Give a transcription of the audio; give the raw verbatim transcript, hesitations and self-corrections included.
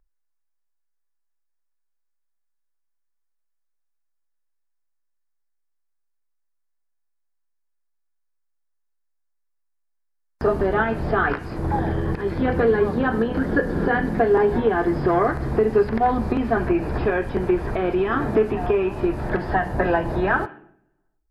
On the right side, Hagia Pelagia means Saint Pelagia Resort. There is a small Byzantine church in this area dedicated to Saint Pelagia.